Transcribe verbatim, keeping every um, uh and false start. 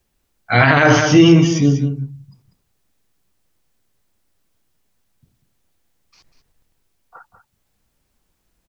Ah, sim, sim.